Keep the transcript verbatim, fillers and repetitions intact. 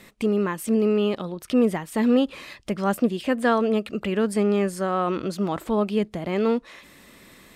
tými masívnymi ľudskými zásahmi, tak vlastne vychádzal nejak prirodzene z, z morfológie terénu.